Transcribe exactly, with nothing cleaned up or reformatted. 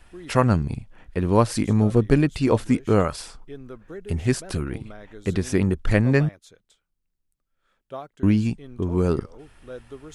astronomy. It was the immovability of the Earth. In history, it is the independent free will.